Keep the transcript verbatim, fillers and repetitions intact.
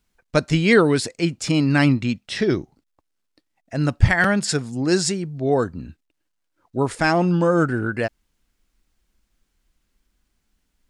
But the year was eighteen ninety-two, and the parents of Lizzie Borden were found murdered